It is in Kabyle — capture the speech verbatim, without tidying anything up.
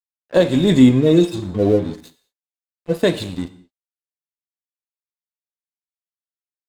Agellid yenna-as deg wawal-is: A tagellid!